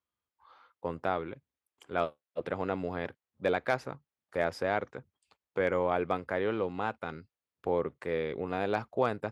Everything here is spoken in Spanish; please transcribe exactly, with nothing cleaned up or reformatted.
contable. La otra es una mujer de la casa que hace arte, pero al bancario lo matan porque una de las cuentas